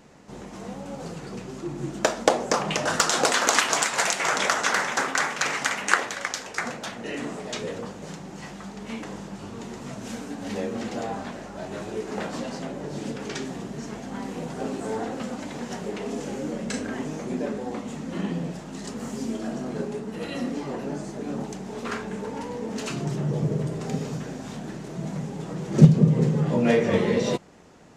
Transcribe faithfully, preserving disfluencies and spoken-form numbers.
hôm nay thầy